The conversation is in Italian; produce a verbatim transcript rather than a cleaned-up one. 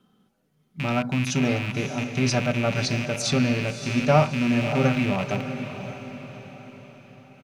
Ma la consulente, attesa per la presentazione dell'attività, non è ancora arrivata.